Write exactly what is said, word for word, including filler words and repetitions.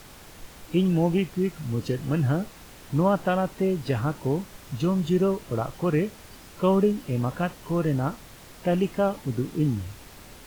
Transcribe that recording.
ᱤᱧ ᱢᱳᱵᱤᱠᱣᱤᱠ ᱢᱩᱪᱟᱹᱫ ᱢᱟᱹᱱᱦᱟᱹ ᱱᱚᱣᱟ ᱛᱟᱞᱟᱛᱮ ᱡᱟᱦᱟᱸ ᱠᱚ ᱡᱚᱢᱡᱤᱨᱟᱹᱣ ᱚᱲᱟᱜ ᱠᱚᱨᱮ ᱠᱟᱹᱣᱰᱤᱧ ᱮᱢᱟᱠᱟᱫ ᱠᱚ ᱨᱮᱱᱟᱜ ᱛᱟᱹᱞᱤᱠᱟ ᱩᱫᱩᱜ ᱟᱹᱧ ᱢᱮ ᱾